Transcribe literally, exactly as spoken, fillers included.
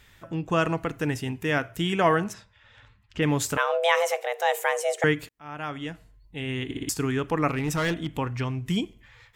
un cuaderno perteneciente a T. Lawrence que mostraba un viaje secreto de Francis Drake a Arabia, eh, instruido por la reina Isabel y por John Dee.